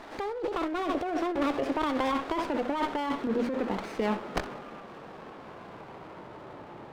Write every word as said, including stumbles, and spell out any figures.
ta on pigem väike tõus on väetuse parandaja, rasvade põletaja, nudisuude pärssija.